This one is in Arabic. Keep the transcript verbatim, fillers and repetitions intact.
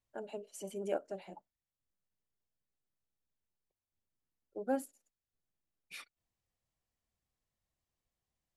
انا بحب الفساتين دي اكتر حاجه. وبس.